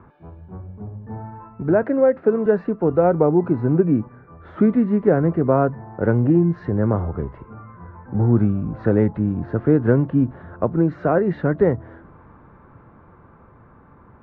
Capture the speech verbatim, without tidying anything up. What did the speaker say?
Black and white film जैसी पोद्दार बाबू की जिंदगी स्वीटी जी के आने के बाद रंगीन सिनेमा हो गई थी। भूरी, सलेटी, सफेद रंग की अपनी सारी शर्टें